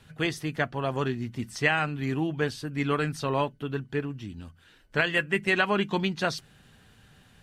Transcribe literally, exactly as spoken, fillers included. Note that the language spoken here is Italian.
Questi capolavori di Tiziano, di Rubens, di Lorenzo Lotto e del Perugino. Tra gli addetti ai lavori comincia a